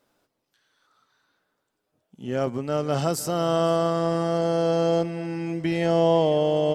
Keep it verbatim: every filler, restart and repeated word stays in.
یا ابن الحسن بیا